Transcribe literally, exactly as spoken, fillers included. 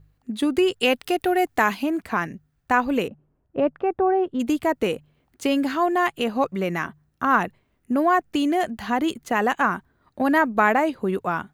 ᱡᱩᱫᱤ ᱮᱴᱠᱮᱴᱚᱲᱮ ᱛᱟᱦᱮᱸᱱ ᱠᱷᱟᱱ, ᱛᱟᱦᱞᱮ ᱮᱴᱠᱮᱴᱚᱲᱮ ᱤᱫᱤᱠᱟᱛᱮ ᱪᱮᱸᱜᱷᱟᱣᱱᱟ ᱮᱦᱚᱵ ᱞᱮᱱᱟ ᱟᱨ ᱱᱚᱣᱟ ᱛᱤᱱᱟᱹᱜ ᱫᱷᱟᱹᱨᱤᱡ ᱪᱟᱞᱟᱜᱼᱟ ᱚᱱᱟ ᱵᱟᱰᱟᱭ ᱦᱳᱭᱳᱜᱼᱟ ᱾